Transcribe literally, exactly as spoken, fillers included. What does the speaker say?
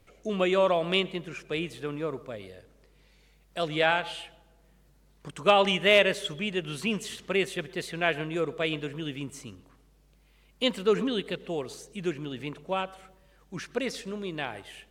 o maior aumento entre os países da União Europeia. Aliás, Portugal lidera a subida dos índices de preços habitacionais na União Europeia em dois mil e vinte e cinco. Entre dois mil e catorze e dois mil e vinte e quatro, os preços nominais